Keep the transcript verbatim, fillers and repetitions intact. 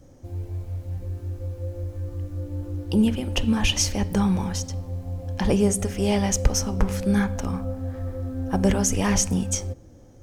I nie wiem, czy masz świadomość, ale jest wiele sposobów na to, aby rozjaśnić